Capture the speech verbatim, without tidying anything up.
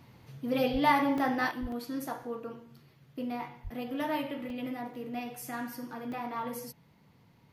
ഇവരെല്ലാവരും തന്ന ഇമോഷണൽ സപ്പോർട്ടും പിന്നെ റെഗുലറായിട്ട് ബ്രില്യൻ്റ് നടത്തിയിരുന്ന എക്സാംസും അതിൻ്റെ അനാലിസിസും